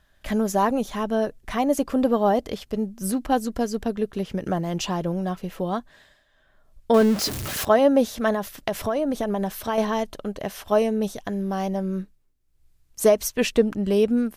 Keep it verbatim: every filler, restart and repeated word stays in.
Ich kann nur sagen, ich habe keine Sekunde bereut. Ich bin super, super, super glücklich mit meiner Entscheidung nach wie vor. Und freue mich meiner, erfreue mich an meiner Freiheit und erfreue mich an meinem selbstbestimmten Leben,